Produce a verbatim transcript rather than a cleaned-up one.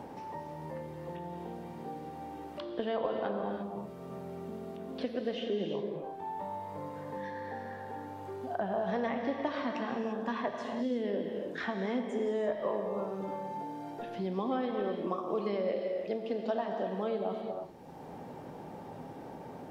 غير أنا كيف بدي أشيله؟ هلا أكيد تحت لأنه تحت في خنادق وفي مي ومعقولة يمكن طلعت المي لفوق.